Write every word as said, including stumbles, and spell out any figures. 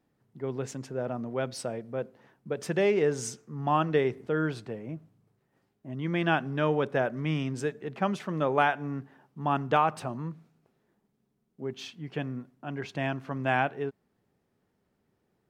Go listen to that on the website. But but today is Maundy Thursday, and you may not know what that means. It, it comes from the Latin mandatum, which you can understand from that is